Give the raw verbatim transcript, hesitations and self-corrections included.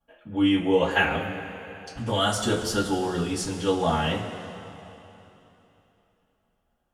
we will have the last two episodes will release in July.